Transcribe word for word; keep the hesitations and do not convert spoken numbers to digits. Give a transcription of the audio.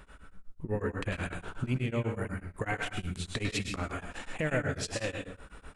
roared Tad, leaning over and grasping Stacy by the hair of his head.